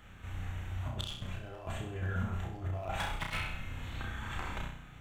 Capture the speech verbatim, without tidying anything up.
I'll smooth that off later and pull it off.